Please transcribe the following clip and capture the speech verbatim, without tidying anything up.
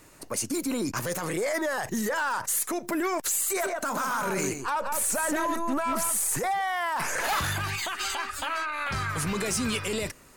посетителей, а в это время я скуплю все, все товары. Абсолютно, абсолютно все! В магазине «Электро»